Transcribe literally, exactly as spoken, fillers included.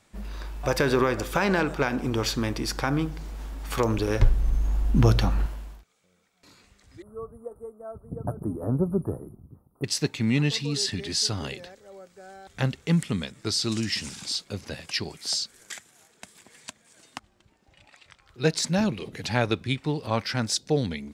But otherwise, the final plan endorsement is coming from the bottom. At the end of the day, it's the communities who decide and implement the solutions of their choice. Let's now look at how the people are transforming